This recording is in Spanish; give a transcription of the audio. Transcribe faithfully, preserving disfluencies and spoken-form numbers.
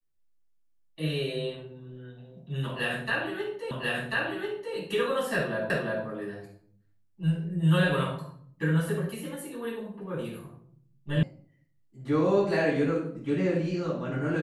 Eh, no, lamentablemente, no, lamentablemente quiero conocerla, conocerla en realidad. N- no la conozco, pero no sé por qué se me hace que huele como un poco a viejo. Me- Yo, claro, yo lo, yo le he olido, bueno, no lo